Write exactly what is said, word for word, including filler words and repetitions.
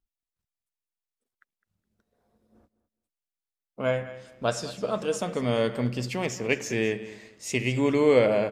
Ouais, bah, c'est super intéressant comme, euh, comme question et c'est vrai que c'est c'est rigolo. euh,